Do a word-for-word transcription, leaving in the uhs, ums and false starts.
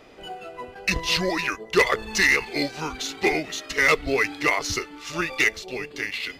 Enjoy your goddamn overexposed tabloid gossip, freak exploitation,